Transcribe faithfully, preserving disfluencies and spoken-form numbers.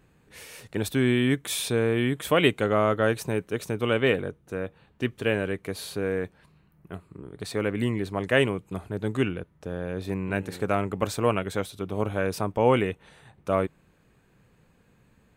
kindlasti üks, üks valik, aga, aga eks neid, eks neid ole veel, et tipptreenerid, kes, noh, kes ei ole veel Inglismaal käinud, noh, need on küll, et siin näiteks, keda on ka Barcelonaga seostatud Jorge Sampaoli, ta